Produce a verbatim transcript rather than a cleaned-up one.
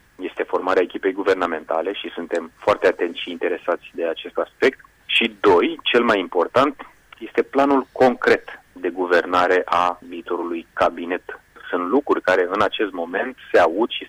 este formarea echipei guvernamentale și suntem foarte atenți și interesați de acest aspect. Și doi, cel mai important, este planul concret de guvernare a viitorului cabinet. Sunt lucruri care în acest moment se aud și